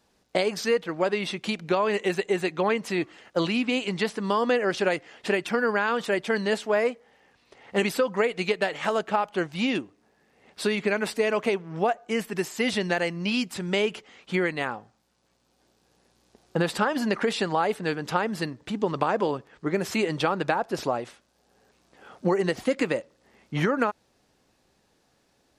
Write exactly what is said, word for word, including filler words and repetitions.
exit or whether you should keep going. Is it, is it going to alleviate in just a moment, or should I should I turn around? Should I turn this way? And it'd be so great to get that helicopter view so you can understand, okay, what is the decision that I need to make here and now? And there's times in the Christian life, and there have been times in people in the Bible, we're going to see it in John the Baptist's life, where in the thick of it, you're not